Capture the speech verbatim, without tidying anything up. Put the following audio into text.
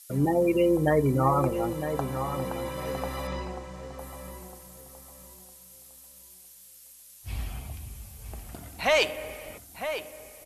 Maybe, maybe not, maybe not. Hey! Hey!